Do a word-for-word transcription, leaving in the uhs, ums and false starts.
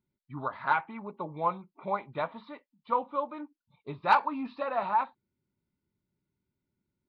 You were happy with the one-point deficit, Joe Philbin? Is that what you said at half?